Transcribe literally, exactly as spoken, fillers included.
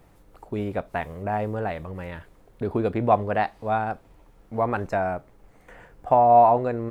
คุยกับแต่งได้เมื่อไหร่บ้างไหมอะหรือคุยกับพี่บอมก็ได้ว่าว่ามันจะพอเอาเงิน